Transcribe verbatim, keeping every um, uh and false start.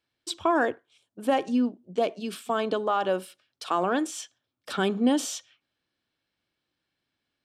part that you that you find a lot of tolerance, kindness,